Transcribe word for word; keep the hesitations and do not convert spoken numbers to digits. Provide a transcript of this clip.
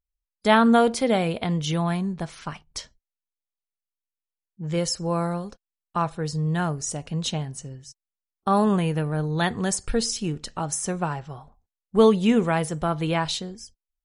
Download today and join the fight. This world offers no second chances, only the relentless pursuit of survival. Will you rise above the ashes?